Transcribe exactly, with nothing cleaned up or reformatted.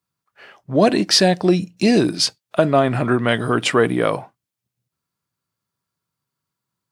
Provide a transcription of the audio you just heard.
What exactly is a nine hundred megahertz radio?